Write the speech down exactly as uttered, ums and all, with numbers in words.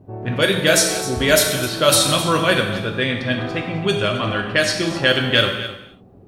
Invited guests will be asked to discuss a number of items that they intend taking with them on their Catskill Cabin getaway.